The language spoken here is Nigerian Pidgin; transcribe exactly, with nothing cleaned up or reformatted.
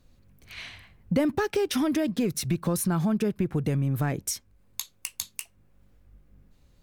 Dem package one hundred gifts because na one hundred people dem invite.